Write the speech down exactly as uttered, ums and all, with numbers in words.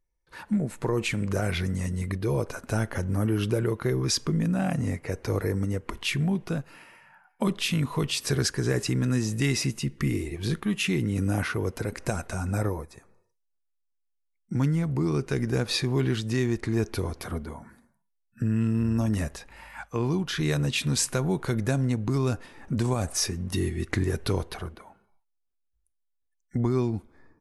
Ну, впрочем, даже не анекдот, а так одно лишь далекое воспоминание, которое мне почему-то очень хочется рассказать именно здесь и теперь, в заключении нашего трактата о народе. Мне было тогда всего лишь девять лет от роду. Но нет, лучше я начну с того, когда мне было двадцать девять лет от роду. Был